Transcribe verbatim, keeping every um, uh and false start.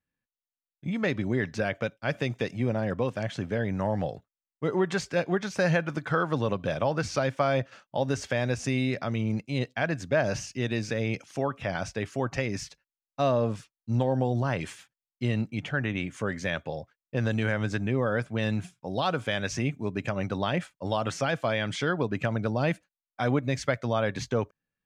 You may be weird, Zach, but I think that you and I are both actually very normal. We're, we're just we're just ahead of the curve a little bit. All this sci-fi, all this fantasy. I mean, it, at its best, it is a forecast, a foretaste of normal life in eternity, for example, in the new heavens and new earth, when a lot of fantasy will be coming to life. A lot of sci-fi, I'm sure, will be coming to life. I wouldn't expect a lot of dystopia